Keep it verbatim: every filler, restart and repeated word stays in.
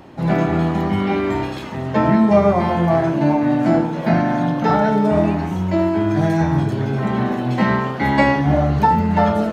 You are all I want, and I love.